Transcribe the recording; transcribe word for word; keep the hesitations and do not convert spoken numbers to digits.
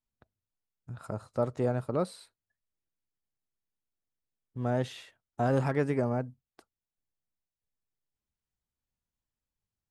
خ- اخترت يعني خلاص. ماشي، هل الحاجة دي جماد؟